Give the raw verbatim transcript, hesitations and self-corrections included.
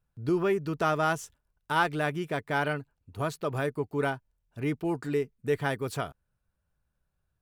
दुवै दूतावास आगलागीका कारण ध्वस्त भएको कुरा रिपोर्टले देखाएको छ।